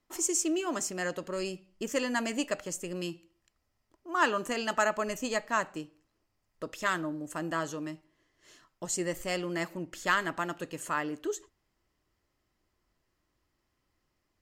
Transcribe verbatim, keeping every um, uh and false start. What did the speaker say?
Άφησε σημείωμα σήμερα το πρωί. Ήθελε να με δει κάποια στιγμή. Μάλλον θέλει να παραπονεθεί για κάτι. Το πιάνο μου, φαντάζομαι. Όσοι δεν θέλουν να έχουν πιάνα πάνω από το κεφάλι τους,